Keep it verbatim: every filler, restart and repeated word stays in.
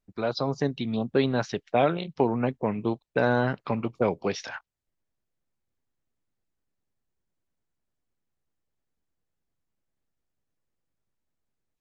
Reemplaza un sentimiento inaceptable por una conducta, conducta opuesta.